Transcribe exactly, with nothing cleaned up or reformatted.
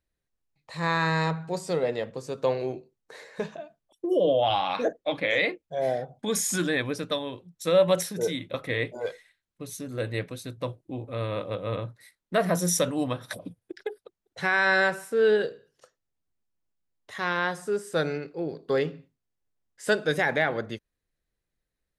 它不是人，也不是动物。哇，OK，呃，不是人也不是动物，这么刺是激，OK，是，不是人也不是动物，呃呃呃，那它是生物吗？它是它是生物，对，生。等下，等下，我的